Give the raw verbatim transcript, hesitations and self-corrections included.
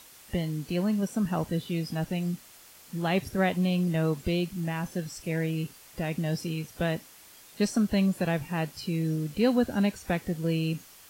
been dealing with some health issues, nothing life-threatening, no big, massive, scary diagnoses, but just some things that I've had to deal with unexpectedly